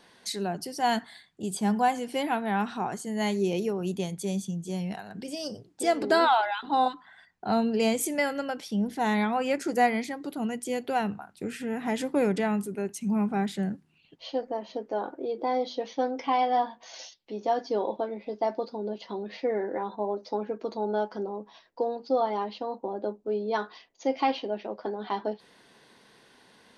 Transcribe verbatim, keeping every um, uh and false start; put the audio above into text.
是了，就算以前关系非常非常好，现在也有一点渐行渐远了。毕竟见不到，嗯，然后嗯，联系没有那么频繁，然后也处在人生不同的阶段嘛，就是还是会有这样子的情况发生。是的，是的，一旦是分开了比较久，或者是在不同的城市，然后从事不同的可能工作呀、生活都不一样，最开始的时候可能还会